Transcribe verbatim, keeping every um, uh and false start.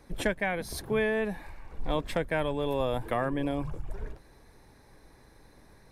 Chuck out a squid. I'll chuck out a little uh, gar minnow.